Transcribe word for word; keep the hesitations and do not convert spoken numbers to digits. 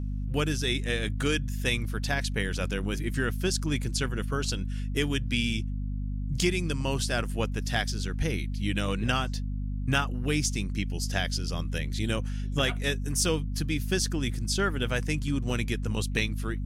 what is a, a good thing for taxpayers out there. If you're a fiscally conservative person, it would be getting the most out of what the taxes are paid, you know, yes. not not wasting people's taxes on things, you know, like, yeah. and so to be fiscally conservative, I think you would want to get the most bang for